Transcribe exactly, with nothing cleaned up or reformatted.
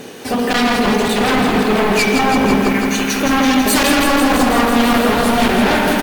Spotkanie z nauczycielami, z przedszkolami, przedszkolami,